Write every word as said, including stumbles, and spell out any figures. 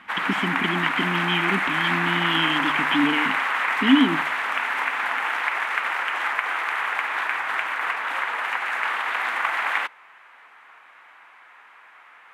cerco sempre di mettermi nei loro panni e di capire. Io